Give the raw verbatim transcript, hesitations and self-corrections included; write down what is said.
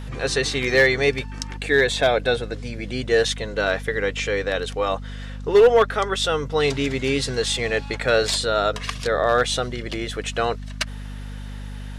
S A C D there. You may be curious how it does with a D V D disc, and uh, I figured I'd show you that as well. A little more cumbersome playing D V Ds in this unit because uh, there are some D V Ds which don't